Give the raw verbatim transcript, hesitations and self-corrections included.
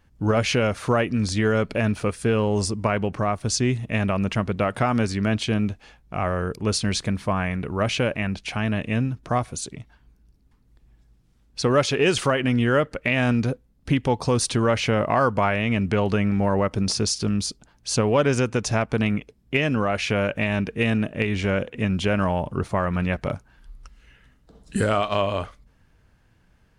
Russia frightens Europe and fulfills Bible prophecy. And on the trumpet dot com, as you mentioned, our listeners can find Russia and China in prophecy. So Russia is frightening Europe, and people close to Russia are buying and building more weapon systems. So what is it that's happening in Russia and in Asia in general, Rufaro Manyepa? Yeah, uh,